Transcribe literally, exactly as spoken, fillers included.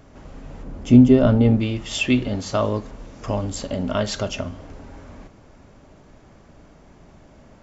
Ginger Onions Beef Sweet and Sour Prawns and Ice Kachang